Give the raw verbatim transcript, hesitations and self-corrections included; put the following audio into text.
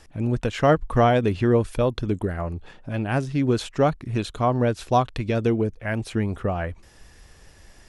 And with a sharp cry the hero fell to the ground, and as he was struck his comrades flocked together with answering cry.